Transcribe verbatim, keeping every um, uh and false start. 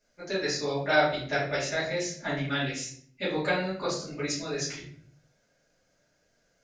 Parte de su obra a pintar paisajes, animales, evocando un costumbrismo descriptivo.